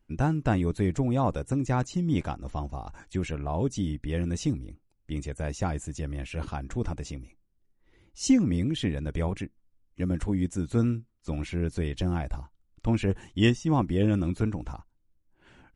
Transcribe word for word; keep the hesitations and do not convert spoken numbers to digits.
单但有最重要的增加亲密感的方法，就是牢记别人的姓名，并且在下一次见面时喊出他的姓名。姓名是人的标志，人们出于自尊，总是最珍爱他，同时也希望别人能尊重他。